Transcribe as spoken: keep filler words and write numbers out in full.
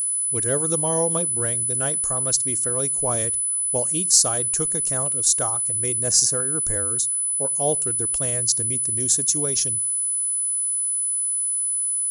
Whatever the morrow might bring, the night promised to be fairly quiet, while each side took account of stock and made necessary repairs, or altered their plans to meet the new situation.